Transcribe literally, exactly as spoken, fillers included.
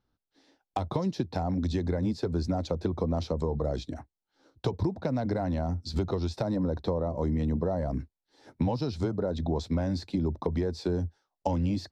a kończy tam, gdzie granice wyznacza tylko nasza wyobraźnia. To próbka nagrania z wykorzystaniem lektora o imieniu Brian. Możesz wybrać głos męski lub kobiecy o niskim